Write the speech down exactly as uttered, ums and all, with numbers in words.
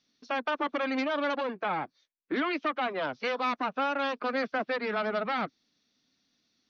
Esta etapa preliminar de la Vuelta. Luis Ocaña, ¿qué va a pasar con esta serie? La de verdad.